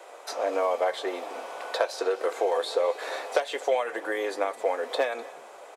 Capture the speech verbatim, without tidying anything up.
I know I've actually tested it before, so it's actually four hundred degrees, not four hundred ten.